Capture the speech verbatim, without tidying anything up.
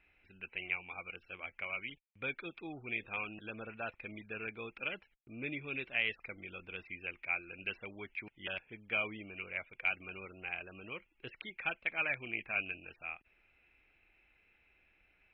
ስደተኛው ማህበረሰብ አካባቢ በቅጡ ሁኔታውን ለመረዳት ከሚደረገው ጥረት ምን ይሆን እጣዬ እስከሚለው ድረስ ይዘልቃል። እንደ ሰዎቹ የህጋዊ መኖሪያ ፍቃድ መኖርና ያለ መኖር እስኪ ከአጠቃላይ ሁኔታ እንነሳ።